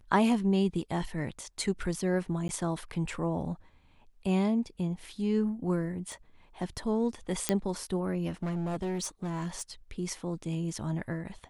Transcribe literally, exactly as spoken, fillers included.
I have made the effort to preserve my self-control, and in few words have told the simple story of my mother's last peaceful days on earth.